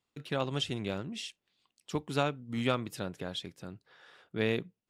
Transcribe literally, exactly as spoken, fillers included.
kiralama şeyin gelmiş. Çok güzel büyüyen bir trend gerçekten. Ve